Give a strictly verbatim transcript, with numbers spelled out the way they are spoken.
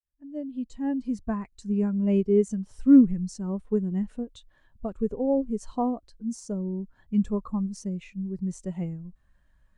And then he turned his back to the young ladies and threw himself with an effort, but with all his heart and soul, into a conversation with Mister Hale.